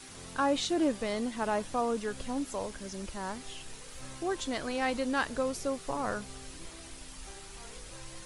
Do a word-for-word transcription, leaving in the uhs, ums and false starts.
I should have been, had I followed your counsel, Cousin Cash. Fortunately, I did not go so far.